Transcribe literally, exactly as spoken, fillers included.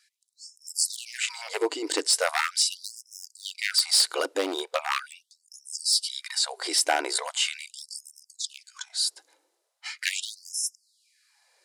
Divokým představám si jakési sklepení plány, kde jsou chystány zločiny.